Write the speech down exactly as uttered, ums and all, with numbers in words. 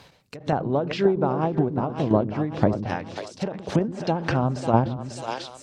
Get that luxury vibe without the luxury price tag. Hit up quince dot com slash